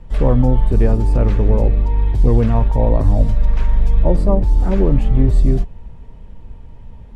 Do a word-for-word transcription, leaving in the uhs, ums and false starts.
to our move to the other side of the world, where we now call our home. Also, I will introduce you